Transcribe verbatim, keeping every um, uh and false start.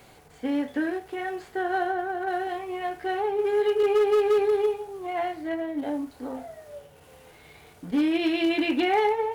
Светуким станяка Виргиния зеленцо, Дирге